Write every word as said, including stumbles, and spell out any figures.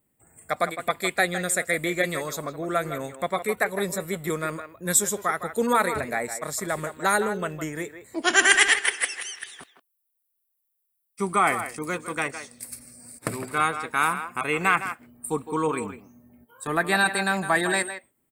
Kapag ipakita nyo na sa kaibigan nyo o sa magulang nyo, papakita ko rin sa video na nasusuka ako. Kunwari lang guys, para sila lalong mandiri. Sugar. Sugar to guys. Sugar, tsaka harina. Food coloring. So lagyan natin ng violet.